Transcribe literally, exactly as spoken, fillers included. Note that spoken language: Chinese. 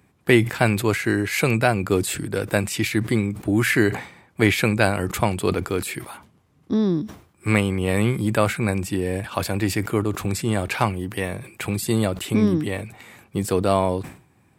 被看作是圣诞歌曲的，但其实并不是为圣诞而创作的歌曲吧。嗯，每年一到圣诞节，好像这些歌都重新要唱一遍，重新要听一遍。嗯，你走到